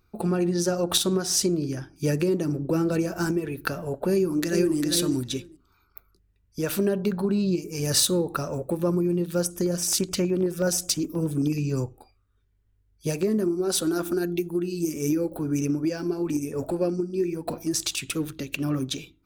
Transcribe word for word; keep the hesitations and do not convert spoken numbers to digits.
Okumaliriza okusoma siniya yagenda mu ggwanga lya America okweyongerayo n'emisomo gye. Yafuna diguli ye eyasooka okuva mu University ya City University of New York. Yagenda mu maaso n'afuna diguli ye ey'okubiri mu by'amawulire okuva mu New York Institute of Technology.